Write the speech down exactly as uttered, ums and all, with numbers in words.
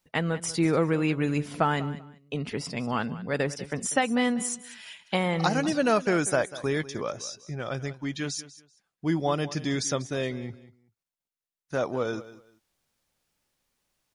And let's do a really, really fun, interesting one where there's different segments. And I don't even know if it was that clear to us. You know, I think we just, we wanted to do something that was